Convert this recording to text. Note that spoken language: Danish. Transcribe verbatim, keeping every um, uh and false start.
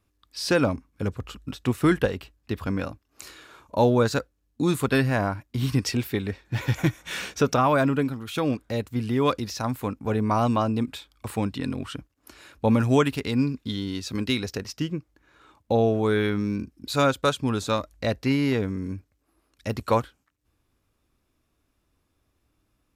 selvom, eller på, du følte dig ikke deprimeret. Og altså, ud fra det her ene tilfælde, så drager jeg nu den konklusion, at vi lever i et samfund, hvor det er meget, meget nemt at få en diagnose. Hvor man hurtigt kan ende i, som en del af statistikken. Og øh, så er spørgsmålet så, er det, øh, er det godt?